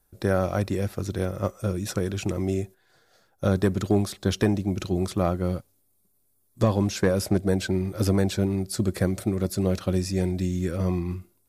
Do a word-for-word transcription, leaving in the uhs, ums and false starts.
der I D F, also der äh, israelischen Armee, äh, der Bedrohungs-, der ständigen Bedrohungslage, warum es schwer ist, mit Menschen, also Menschen zu bekämpfen oder zu neutralisieren, die ähm,